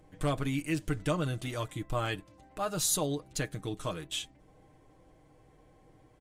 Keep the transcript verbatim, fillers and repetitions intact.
The property is predominantly occupied by the Seoul Technical College.